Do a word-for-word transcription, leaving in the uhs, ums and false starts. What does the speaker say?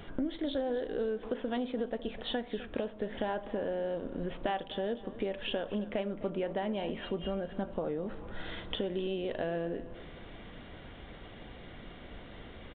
Myślę, że stosowanie się do takich trzech już prostych rad wystarczy. Po pierwsze, unikajmy podjadania i słodzonych napojów, czyli